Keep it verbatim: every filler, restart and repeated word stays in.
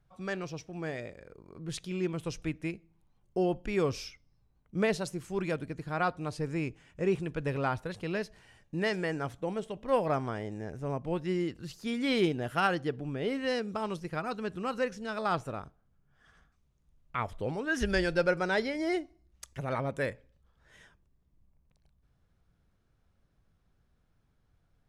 αγαπημένος, ας πούμε, σκυλί μες στο σπίτι, ο οποίος μέσα στη φούρια του και τη χαρά του να σε δει ρίχνει πέντε γλάστρες και λες ναι μεν αυτό μες στο πρόγραμμα είναι. Θέλω να πω ότι σκυλί είναι, χάρηκε που με είδε, πάνω στη χαρά του με τον άλλο έριξε μια γλάστρα. Αυτό όμως δεν σημαίνει ότι έπρεπε να γίνει. Καταλάβατε.